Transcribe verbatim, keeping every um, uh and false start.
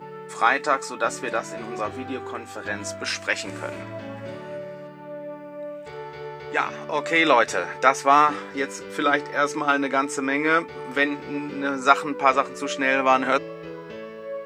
Freitag, sodass wir das in unserer Videokonferenz besprechen können. Ja, okay Leute, das war jetzt vielleicht erstmal eine ganze Menge. Wenn Sachen, ein paar Sachen zu schnell waren, hört